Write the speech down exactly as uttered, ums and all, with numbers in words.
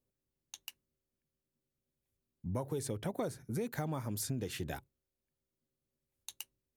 Bakwai sau takwas zai kama hamsin da shida.